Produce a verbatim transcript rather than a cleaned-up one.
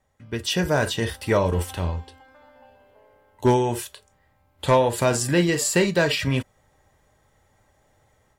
به چه وجه اختیار افتاد؟ گفت تا فضله صیدش می